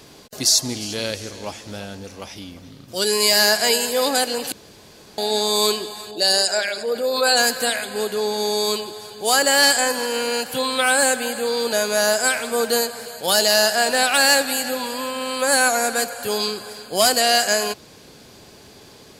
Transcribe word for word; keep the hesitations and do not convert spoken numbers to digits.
بسم الله الرحمن الرحيم قل يا أيها الكافرون لا أعبد ما تعبدون ولا أنتم عابدون ما أعبد ولا أنا عابد ما عبدتم ولا أنتم